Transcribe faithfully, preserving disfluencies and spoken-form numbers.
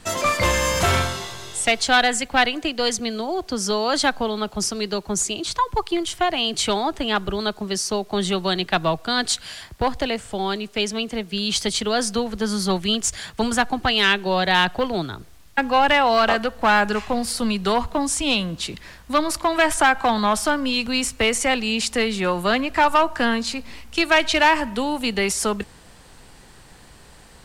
sete horas e quarenta e dois minutos. Hoje a coluna Consumidor Consciente está um pouquinho diferente. Ontem a Bruna conversou com Giovanni Cavalcante por telefone, fez uma entrevista, tirou as dúvidas dos ouvintes. Vamos acompanhar agora a coluna. Agora é hora do quadro Consumidor Consciente. Vamos conversar com o nosso amigo e especialista Giovanni Cavalcante, que vai tirar dúvidas sobre